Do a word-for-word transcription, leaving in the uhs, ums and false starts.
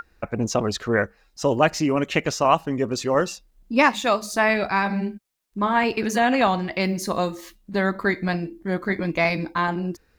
happened in somebody's career. So Lexi, you want to kick us off and give us yours? Yeah, sure. So um, my it was early on in sort of the recruitment recruitment game, and